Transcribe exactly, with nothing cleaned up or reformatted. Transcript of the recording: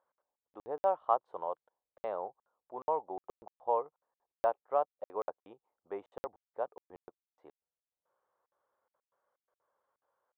দুহেজাৰ সাত চনত তেওঁ পুনৰ গৌতম ঘোষৰ যাত্ৰাত এগৰাকী বেশ্যাৰ ভূমিকাত অভিনয় কৰিছিল।